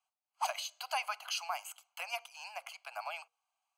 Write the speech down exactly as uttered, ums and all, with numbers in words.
Cześć, tutaj Wojtek Szumański. Ten jak i inne klipy na moim